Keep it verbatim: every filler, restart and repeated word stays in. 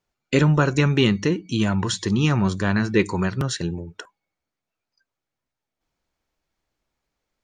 Era un bar de ambiente y ambos teníamos ganas de comernos el mundo.